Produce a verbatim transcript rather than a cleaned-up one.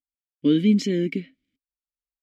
rødvinsedike,